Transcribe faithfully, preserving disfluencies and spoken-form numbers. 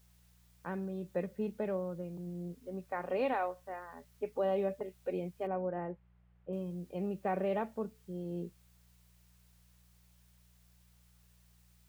a mi perfil, pero de mi, de mi carrera, o sea, que pueda yo hacer experiencia laboral en, en mi carrera, porque